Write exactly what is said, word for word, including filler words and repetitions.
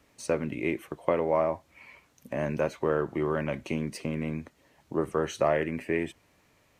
seventy-eight for quite a while, and that's where we were in a gaining reverse dieting phase.